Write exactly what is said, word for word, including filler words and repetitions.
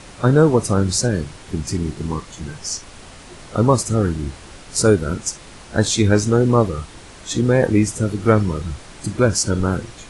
I know what I am saying, continued the Marchioness. I must hurry you, so that, as she has no mother, she may at least have a grandmother to bless her marriage.